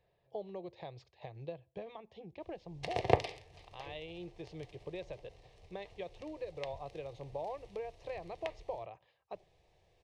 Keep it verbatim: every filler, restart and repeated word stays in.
om något hemskt händer. Behöver man tänka på det som barn? Nej, inte så mycket på det sättet. Men jag tror det är bra att redan som barn börja träna på att spara. Att